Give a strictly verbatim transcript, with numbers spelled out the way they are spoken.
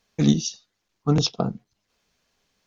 Alice, en Espagne.